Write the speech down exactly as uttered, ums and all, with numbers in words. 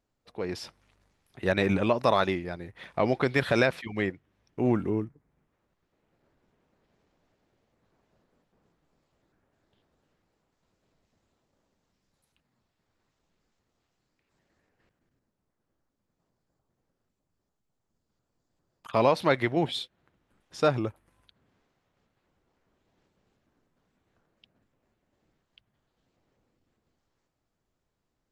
كويسه، يعني اللي اللي اقدر عليه يعني، او ممكن دي نخليها في يومين. قول قول. خلاص ما تجيبوش. سهله.